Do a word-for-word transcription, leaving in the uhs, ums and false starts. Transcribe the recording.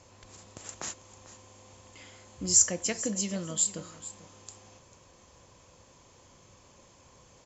дискотека девяностых